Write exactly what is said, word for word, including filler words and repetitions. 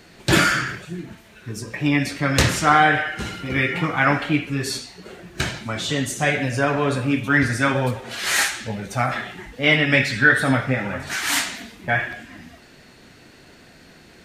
His hands come inside. Maybe I don't keep this, my shins tight in his elbows, and he brings his elbow over the top, and it makes grips on my pant legs. Okay.